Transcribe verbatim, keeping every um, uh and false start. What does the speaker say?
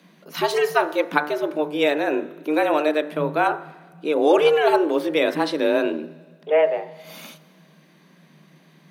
사실상 이렇게 밖에서 보기에는 김관영 원내대표가 올인을 한 모습이에요, 사실은. 네네.